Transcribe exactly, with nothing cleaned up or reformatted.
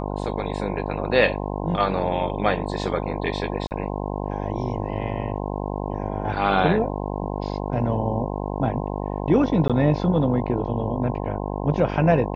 そこに住んでたので、うん、あの、毎日柴犬と一緒でしたね。あ、いいね。いや、はい。これは、あの、まあ、両親とね、住むのもいいけど、その、なんていうか、もちろん離れて、